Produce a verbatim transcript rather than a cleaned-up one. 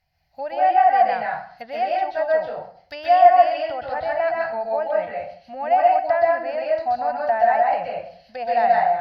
ᱦᱚᱨᱤᱭᱟᱱᱟ ᱨᱮᱱᱟᱜ ᱨᱮᱞ ᱡᱳᱜᱟᱡᱳᱜ ᱯᱮᱭᱟ ᱨᱮᱞ ᱴᱚᱴᱷᱟ ᱨᱮᱱᱟᱜ ᱜᱚᱵᱚᱞ ᱨᱮ ᱢᱚᱬᱮ ᱜᱚᱴᱟᱝ ᱨᱮᱞ ᱛᱷᱚᱱᱚᱛ ᱫᱟᱨᱟᱭ ᱛᱮ ᱵᱮᱲᱦᱟᱭᱟ।